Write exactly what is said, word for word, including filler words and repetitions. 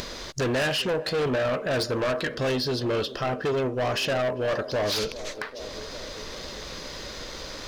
The National came out as the marketplace's most popular washout water closet.